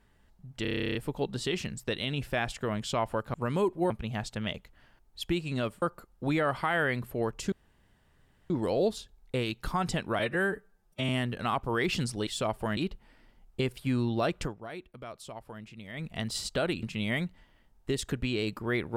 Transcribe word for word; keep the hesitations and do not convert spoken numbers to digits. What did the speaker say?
difficult decisions that any fast-growing software co- remote work company has to make. Speaking of work, we are hiring for two, two roles, a content writer and an operations lead software lead. If you like to write about software engineering and study engineering, this could be a great role